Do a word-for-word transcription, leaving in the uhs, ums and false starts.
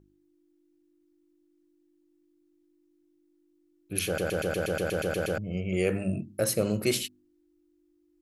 Já, já, já, já, já, já, já. E é, assim, eu nunca estive.